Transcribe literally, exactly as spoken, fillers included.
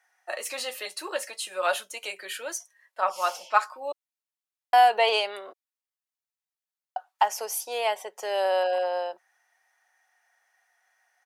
Est-ce que j'ai fait le tour ? Est-ce que tu veux rajouter quelque chose par rapport à ton parcours ? euh, bah, Associé à cette... Euh...